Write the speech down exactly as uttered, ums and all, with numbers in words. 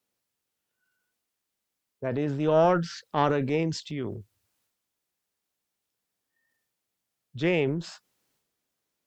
That is, the odds are against you. James